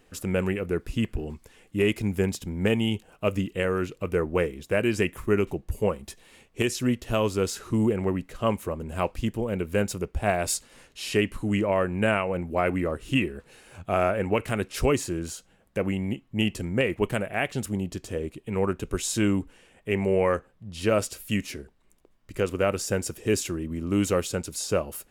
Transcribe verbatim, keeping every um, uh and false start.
the memory of their people, yea, convinced many of the errors of their ways. That is a critical point. History tells us who and where we come from and how people and events of the past shape who we are now and why we are here, uh, and what kind of choices that we ne- need to make, what kind of actions we need to take in order to pursue a more just future. Because without a sense of history, we lose our sense of self